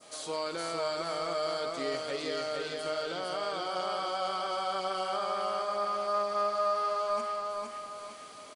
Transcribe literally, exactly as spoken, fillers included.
الصلاة حي على الفلاح.